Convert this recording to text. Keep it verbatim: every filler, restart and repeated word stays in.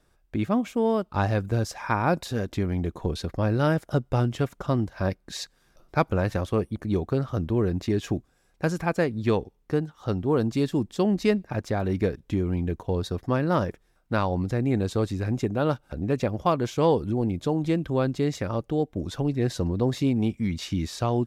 比方说 I have thus had during the course of my life a bunch of contacts。 他本来想说有跟很多人接触，但是他在有跟很多人接触中间他加了一个 during the course of my life。 那我们在念的时候其实很简单了，你在讲话的时候，如果你中间突然间想要多补充一点什么东西，你语气稍